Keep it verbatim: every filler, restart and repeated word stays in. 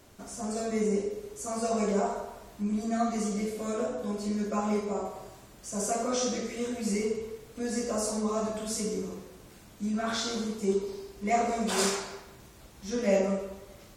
Sans un baiser, sans un regard, moulinant des idées folles dont il ne parlait pas. Sa sacoche de cuir usée pesait à son bras de tous ses livres. Il marchait voûté, l'air d'un vieux. Je l'aime.